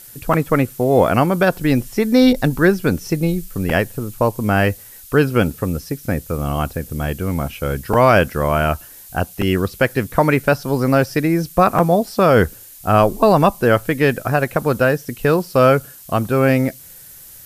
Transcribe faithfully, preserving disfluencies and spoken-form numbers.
twenty twenty-four, and I'm about to be in Sydney and Brisbane. Sydney from the eighth to the twelfth of May, Brisbane from the sixteenth to the nineteenth of May, doing my show Dryer Dryer at the respective comedy festivals in those cities. But I'm also, uh, while I'm up there, I figured I had a couple of days to kill, so I'm doing